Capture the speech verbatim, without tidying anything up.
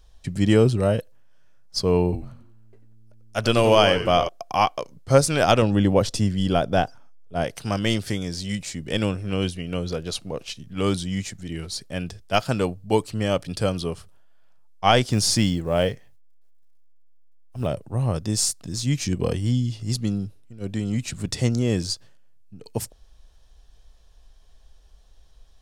videos, right? So I don't know why, but I, personally, I don't really watch T V like that. Like, my main thing is YouTube. Anyone who knows me knows I just watch loads of YouTube videos. And that kind of woke me up in terms of, I can see, right? I'm like, rah, this this YouTuber, he, he's been, you know, doing YouTube for ten years. Of